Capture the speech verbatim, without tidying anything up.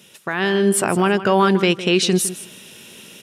friends. I want to go on vacations.